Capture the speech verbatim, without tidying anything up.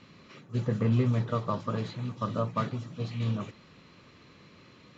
with the Delhi Metro Corporation for the participation in